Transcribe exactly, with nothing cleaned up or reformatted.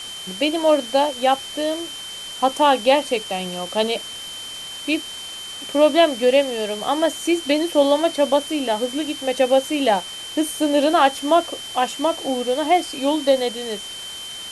Benim orada yaptığım hata gerçekten yok. Hani bir problem göremiyorum ama siz beni sollama çabasıyla, hızlı gitme çabasıyla, hız sınırını açmak aşmak uğruna her şey- yolu denediniz.